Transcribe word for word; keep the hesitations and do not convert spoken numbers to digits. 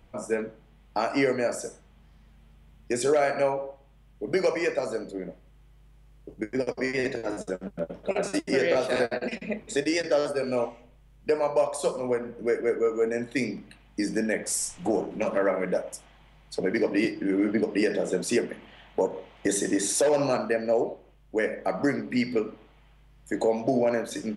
them and hear me say. You see right now, we big up haters them too, you know. We big up haters them. See the haters them. See the haters them now. Them are back something when when when, when they think is the next goal. Nothing wrong with that. So we big up the we big up the haters them, see me. But you see this sound man them now, where I bring people to come boo and them sitting